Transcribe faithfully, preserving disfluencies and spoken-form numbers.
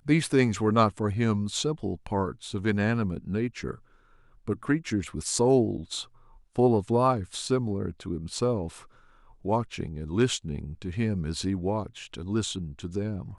These things were not for him simple parts of inanimate nature, but creatures with souls, full of life similar to himself, watching and listening to him as he watched and listened to them.